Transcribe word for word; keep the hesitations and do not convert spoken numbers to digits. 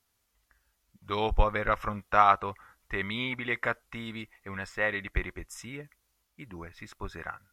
Dopo aver affrontato temibili e cattivi e una serie di peripezie, i due si sposeranno.